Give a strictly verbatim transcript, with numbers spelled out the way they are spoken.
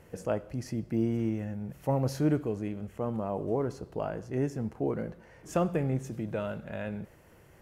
It's like P C B and pharmaceuticals even from our water supplies. It is important. Something needs to be done, and